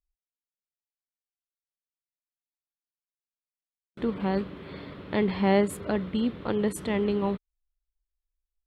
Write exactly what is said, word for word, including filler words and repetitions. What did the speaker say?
to health and has a deep understanding of